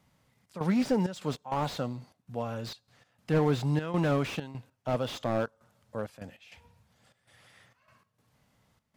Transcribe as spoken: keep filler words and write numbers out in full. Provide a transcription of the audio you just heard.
The reason this was awesome was there was no notion of a start or a finish.